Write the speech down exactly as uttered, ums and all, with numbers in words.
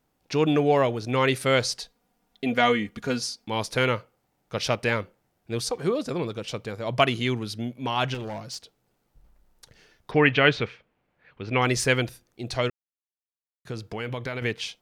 Jordan Nwora was ninety-first in value because Miles Turner got shut down. And there was some, who was the other one that got shut down? Oh, Buddy Hield was marginalised. Corey Joseph was ninety-seventh in total because Bojan Bogdanovic